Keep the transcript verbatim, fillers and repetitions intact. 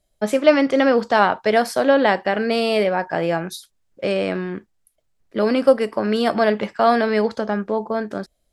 O simplemente no me gustaba, pero solo la carne de vaca, digamos. Em, lo único que comía, bueno, el pescado no me gusta tampoco, entonces.